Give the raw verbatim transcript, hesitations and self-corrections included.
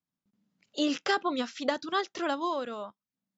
Il capo mi ha affidato un altro lavoro!